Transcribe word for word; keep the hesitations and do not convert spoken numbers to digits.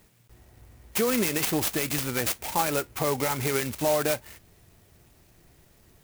During the initial stages of this pilot program here in Florida,